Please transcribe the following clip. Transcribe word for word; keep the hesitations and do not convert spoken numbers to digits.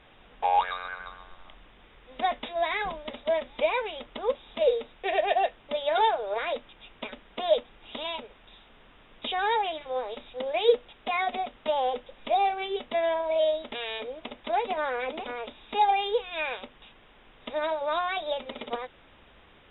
The clowns were very goofy. We all liked a big tent. Charlie Voice leaped out of bed very early and put on a silly hat. The lions were